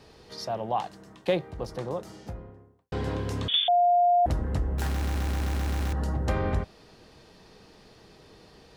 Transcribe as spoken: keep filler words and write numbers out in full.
said a lot. Okay, let's take a look.